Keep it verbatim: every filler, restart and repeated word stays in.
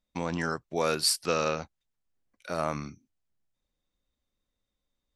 in Europe was the um,